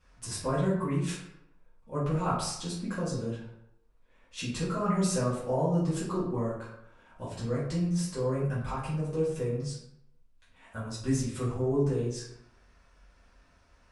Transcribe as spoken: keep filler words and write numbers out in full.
Despite her grief, or perhaps just because of it, she took on herself all the difficult work of directing, storing and packing of their things, and was busy for whole days.